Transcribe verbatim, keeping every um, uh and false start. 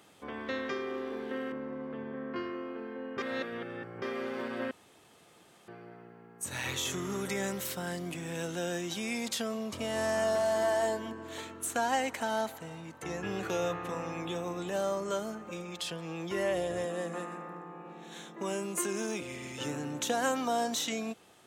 在书店翻阅了一整天，在咖啡店和朋友聊了一整夜，文字语言占满心。